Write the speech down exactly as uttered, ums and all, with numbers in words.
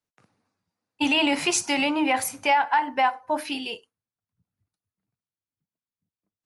Il est le fils de l'universitaire Albert Pohofilly.